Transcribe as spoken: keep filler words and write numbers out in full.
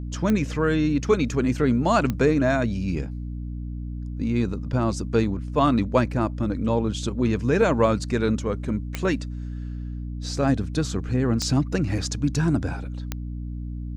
twenty-three, twenty twenty-three might have been our year. The year that the powers that be would finally wake up and acknowledge that we have let our roads get into a complete state of disrepair and something has to be done about it.